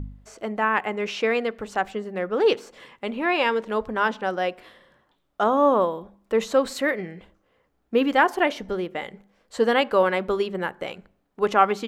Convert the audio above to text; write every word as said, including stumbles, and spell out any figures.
and that, and they're sharing their perceptions and their beliefs. And here I am with an open ajna, like, oh, they're so certain. Maybe that's what I should believe in. So then I go and I believe in that thing, which obviously